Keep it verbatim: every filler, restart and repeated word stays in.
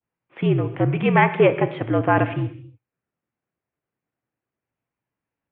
فينو كان بيجي معاكي كاتشب لو تعرفيه.